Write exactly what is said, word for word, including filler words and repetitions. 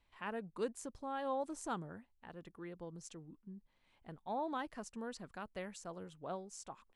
Had a good supply all the summer," added agreeable Mister Wooten, "and all my customers have got their cellars well stocked."